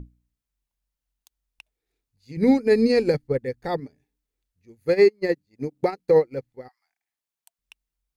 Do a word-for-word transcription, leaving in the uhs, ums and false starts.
Dzinu nenie le ƒe ɖeka me. Dzovee nye dzinu gbãtɔ le ƒea me.